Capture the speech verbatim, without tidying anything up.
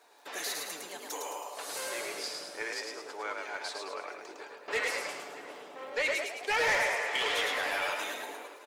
Presentimiento. David, he decidido que voy a viajar solo a Argentina. David, David, David.